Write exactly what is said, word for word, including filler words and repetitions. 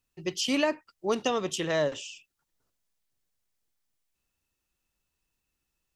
بتشيلك وانت ما بتشيلهاش.